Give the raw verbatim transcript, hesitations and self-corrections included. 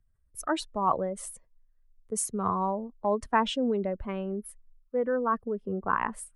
are spotless. The small, old-fashioned window panes glitter like looking glass.